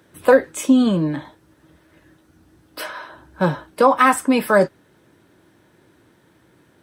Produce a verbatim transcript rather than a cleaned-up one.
thirteen. Don't ask me for a